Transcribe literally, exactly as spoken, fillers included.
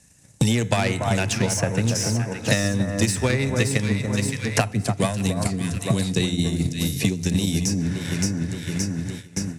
nearby natural settings, and this way they can tap into grounding when they feel the need.